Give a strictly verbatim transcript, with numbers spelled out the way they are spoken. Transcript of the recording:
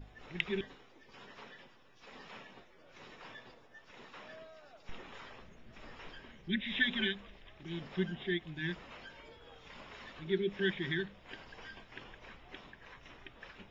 Once you shake it up, no, couldn't shake them there. I give it pressure here.